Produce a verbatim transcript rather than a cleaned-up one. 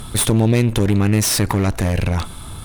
questo momento rimanesse con la terra.